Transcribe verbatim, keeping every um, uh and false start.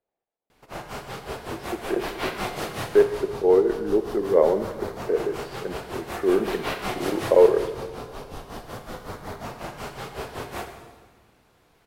He suggested that the boy look around the palace and return in two hours.